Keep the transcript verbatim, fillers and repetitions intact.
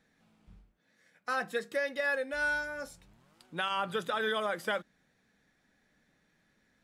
I just can't get enough. Nah, I'm just, I just gotta accept.